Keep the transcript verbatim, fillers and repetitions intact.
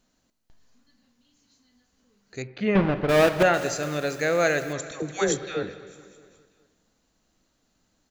Каким на провода ты со мной разговаривать можешь тупой что ли